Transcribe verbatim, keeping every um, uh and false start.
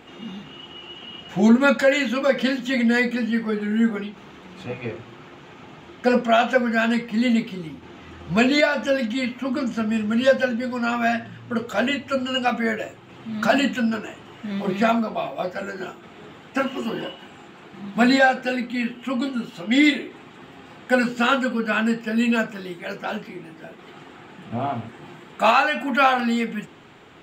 फूल में कड़ी सुबह खिलची कि नहीं खिलची कोई जरूरी को नहीं। सही है। कल प्रातः को जाने खिली नहीं खिली। मलियाचल की सुगंध समीर, मलियाचल भी को नाम है पर खाली चंदन का पेड़ है, खाली चंदन है और शाम का भाव चले जा तरपत हो जाता। मलियाचल की सुगंध समीर कल सांझ को जाने चली ना चली, कल साल चीने चल। हाँ। काले कुटार लिए फिर